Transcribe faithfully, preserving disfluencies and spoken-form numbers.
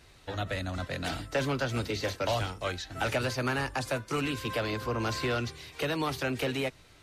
Una pena, una pena. Tens moltes notícies per oh, això. Oi, el cap de setmana ha estat prolífic amb informacions que demostren que el dia...